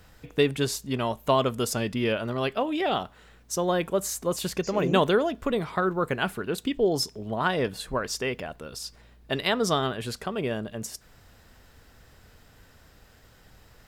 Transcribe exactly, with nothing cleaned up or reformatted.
They've just, you know, thought of this idea and they were like, oh yeah, so like let's let's just get the money. No, they're like putting hard work and effort. There's people's lives who are at stake at this, and Amazon is just coming in and